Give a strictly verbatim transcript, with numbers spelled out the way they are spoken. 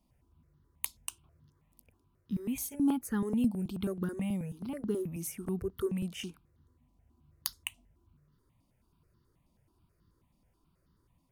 Ìrísí mẹ́ta onígun dídọ́gba mẹ́rin lẹ́gbẹ̀ẹ́ ìrísí róbótó méjì.